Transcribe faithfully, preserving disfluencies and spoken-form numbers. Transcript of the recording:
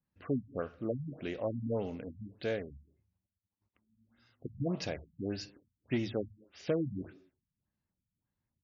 preacher largely unknown in his day. The context is Jesus favored